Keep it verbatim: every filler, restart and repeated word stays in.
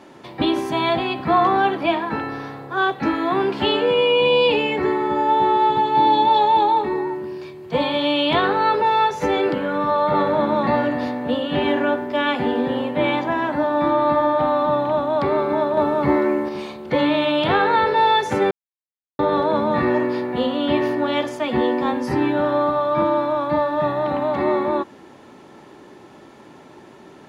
Misericordia a tu ungido. Te amo, Señor, mi roca y liberador. Te amo, Señor, mi fuerza y canción.